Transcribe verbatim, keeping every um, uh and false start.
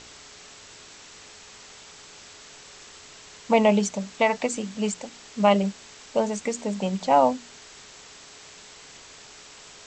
Bueno, listo. Claro que sí, listo. Vale. Entonces que estés bien. Chao.